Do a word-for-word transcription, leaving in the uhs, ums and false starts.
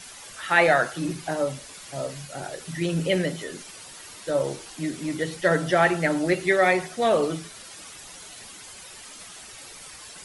hierarchy of, of uh, dream images. So you, you just start jotting down with your eyes closed